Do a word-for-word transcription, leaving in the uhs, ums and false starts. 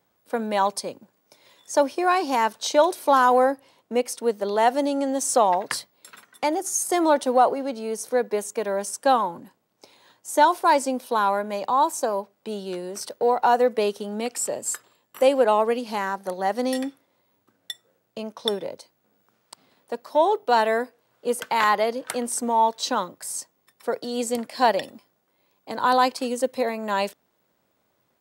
from melting. So here I have chilled flour mixed with the leavening and the salt, and it's similar to what we would use for a biscuit or a scone. Self-rising flour may also be used, or other baking mixes. They would already have the leavening included. The cold butter is added in small chunks for ease in cutting, and I like to use a paring knife.